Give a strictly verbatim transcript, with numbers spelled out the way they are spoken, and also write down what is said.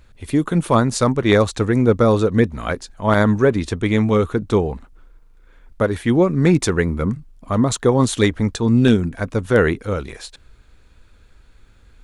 If you can find somebody else to ring the bells at midnight, I am ready to begin work at dawn. But if you want me to ring them, I must go on sleeping till noon at the very earliest.